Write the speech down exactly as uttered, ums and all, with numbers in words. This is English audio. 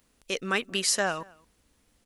It might be so.